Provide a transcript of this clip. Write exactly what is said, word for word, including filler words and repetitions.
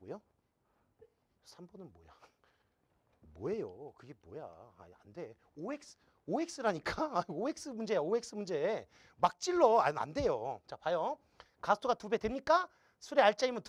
뭐야? 삼 번은 뭐야? 뭐예요? 그게 뭐야? 아니, 안 돼. 오엑스, 오엑스라니까? 오엑스 문제야, 오엑스 문제. 막 찔러. 아니, 안 돼요. 자, 봐요. 가속도가 두 배 됩니까? 수의 알짜이면